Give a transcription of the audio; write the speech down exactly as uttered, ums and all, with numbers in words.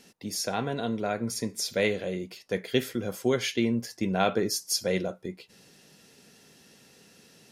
Die Samenanlagen sind zweireihig, der Griffel hervorstehend, die Narbe ist zweilappig.